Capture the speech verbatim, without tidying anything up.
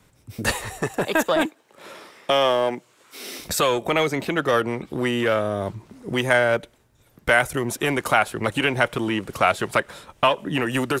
Explain. Um, so when I was in kindergarten, we uh, we had bathrooms in the classroom. Like you didn't have to leave the classroom. It's like, oh, you know, you there's